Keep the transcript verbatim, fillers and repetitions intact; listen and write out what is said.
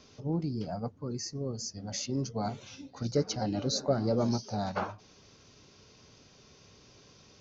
buriye abapolisi bose bashinjwa kurya cyane ruswa y'abamotari